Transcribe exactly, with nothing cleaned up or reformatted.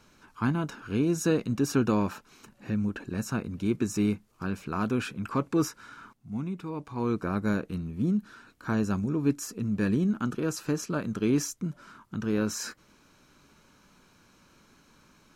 Reinhard Rehse in Düsseldorf, Helmut Lesser in Gebesee, Ralf Ladusch in Cottbus, Monitor Paul Gager in Wien, Kai Samulowitz in Berlin, Andreas Fessler in Dresden, Andreas